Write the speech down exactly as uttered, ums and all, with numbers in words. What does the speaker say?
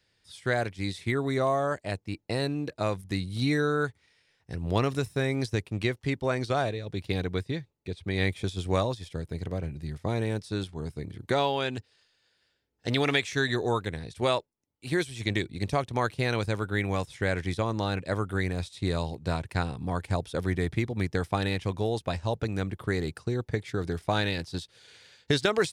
strategies. Here we are at the end of the year, and one of the things that can give people anxiety, I'll be candid with you, gets me anxious as well, as you start thinking about end-of-the-year finances, where things are going, and you want to make sure you're organized. Well, here's what you can do. You can talk to Mark Hanna with Evergreen Wealth Strategies online at evergreen S T L dot com. Mark helps everyday people meet their financial goals by helping them to create a clear picture of their finances. His number is